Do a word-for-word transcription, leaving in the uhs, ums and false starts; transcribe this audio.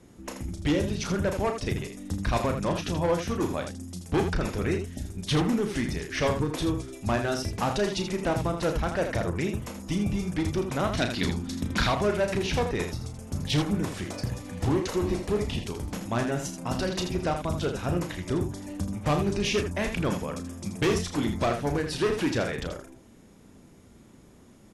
বিয়াল্লিশ ঘন্টা পর থেকে খাবার নষ্ট হওয়া শুরু হয়। পক্ষান্তরে যমুনা ফ্রিজের সর্বোচ্চ মাইনাস আটাশ ডিগ্রি তাপমাত্রা থাকার কারণে তিন দিন বিদ্যুৎ না থাকলেও খাবার রাখে সতেজ। যমুনা ফ্রিজ বোর্ড কর্তৃক পরীক্ষিত, মাইনাস আটাশ ডিগ্রি তাপমাত্রা ধারণকৃত বাংলাদেশের এক নম্বর বেস্ট কুলিং পারফরমেন্স রেফ্রিজারেটর।